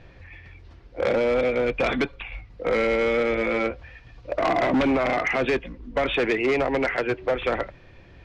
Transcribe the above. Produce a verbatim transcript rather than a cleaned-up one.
أه تعبت، أه عملنا حاجات برشا باهيين، عملنا حاجات برشا